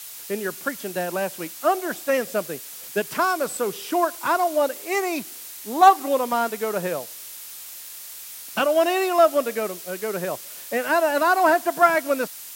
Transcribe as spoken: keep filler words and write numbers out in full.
in your preaching, Dad, last week. Understand something. The time is so short, I don't want any loved one of mine to go to hell. I don't want any loved one to go to, uh, go to hell. And I, and I don't have to brag when this